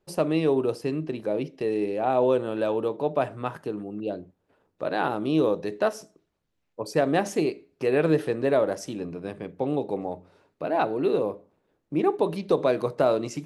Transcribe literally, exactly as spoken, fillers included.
cosa medio eurocéntrica, ¿viste? De, ah, bueno, la Eurocopa es más que el Mundial. Pará, amigo, te estás. O sea, me hace querer defender a Brasil, ¿entendés? Me pongo como, pará, boludo. Mirá un poquito para el costado, ni siquiera.